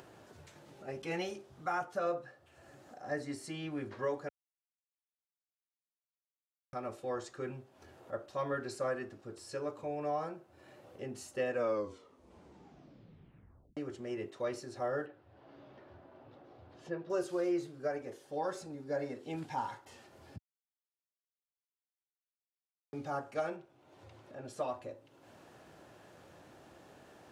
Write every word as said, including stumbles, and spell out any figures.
Like any bathtub, as you see, we've broken on a force couldn't. Our plumber decided to put silicone on instead of, which made it twice as hard. Simplest way is you've got to get force and you've got to get impact. Impact gun and a socket.